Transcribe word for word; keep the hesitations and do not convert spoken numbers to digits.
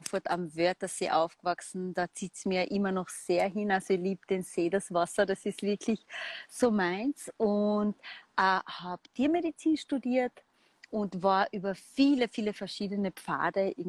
Frankfurt am Wörthersee aufgewachsen. Da zieht es mir immer noch sehr hin. Also ich liebe den See, das Wasser, das ist wirklich so meins. Und äh, habe Tiermedizin studiert und war über viele, viele verschiedene Pfade